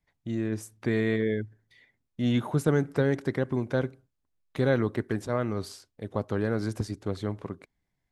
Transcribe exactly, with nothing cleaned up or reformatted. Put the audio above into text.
Y este, y justamente también te quería preguntar qué era lo que pensaban los ecuatorianos de esta situación, porque